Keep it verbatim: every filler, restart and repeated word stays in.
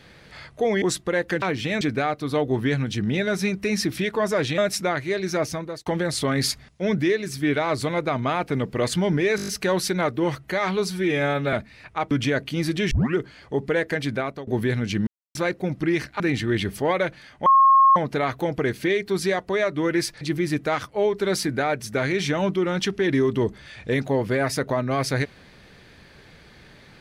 Com os pré-candidatos ao governo de Minas intensificam as agendas da realização das convenções. Um deles virá à Zona da Mata no próximo mês, que é o senador Carlos Viana. No dia quinze de julho, o pré-candidato ao governo de Minas vai cumprir a em Juiz de Fora, onde vai encontrar com prefeitos e apoiadores de visitar outras cidades da região durante o período. Em conversa com a nossa